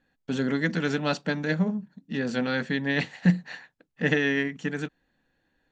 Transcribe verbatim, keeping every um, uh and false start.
Pues yo creo que tú eres el más pendejo y eso no define eh, quién es el